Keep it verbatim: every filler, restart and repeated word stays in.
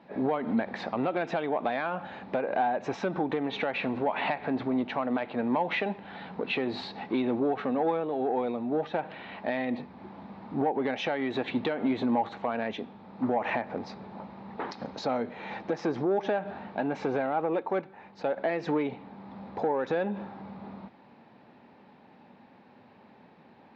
won't mix. I'm not going to tell you what they are, but uh, it's a simple demonstration of what happens when you're trying to make an emulsion, which is either water and oil or oil and water. And what we're going to show you is if you don't use an emulsifying agent, what happens. So this is water and this is our other liquid. So as we pour it in,